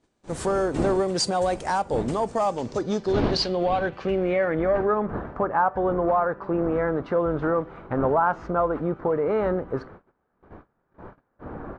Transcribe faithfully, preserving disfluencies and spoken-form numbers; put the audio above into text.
Prefer their room to smell like apple. No problem. Put eucalyptus in the water, clean the air in your room. Put apple in the water, clean the air in the children's room. And the last smell that you put in is